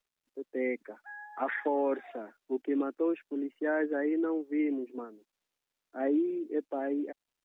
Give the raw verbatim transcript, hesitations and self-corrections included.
Peteca, a força, o que matou os policiais aí não vimos, mano. Aí, epa, aí